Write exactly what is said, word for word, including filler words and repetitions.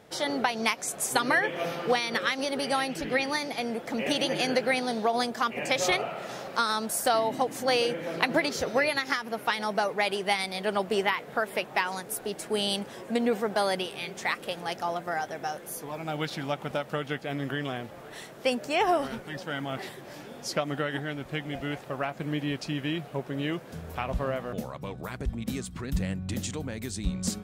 By next summer, when I'm going to be going to Greenland and competing in the Greenland rolling competition. Um, so hopefully, I'm pretty sure we're going to have the final boat ready then, and it'll be that perfect balance between maneuverability and tracking like all of our other boats. So why don't I wish you luck with that project and in Greenland. Thank you. Right, thanks very much. Scott McGregor here in the Pygmy booth for Rapid Media T V, hoping you paddle forever. More about Rapid Media's print and digital magazines.